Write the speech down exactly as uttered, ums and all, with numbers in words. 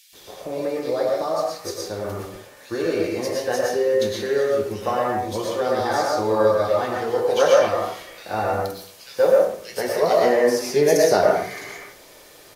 homemade light husks with some really inexpensive materials you can find most around the house or behind your local restaurant. Um, so, thanks a lot and see you next time.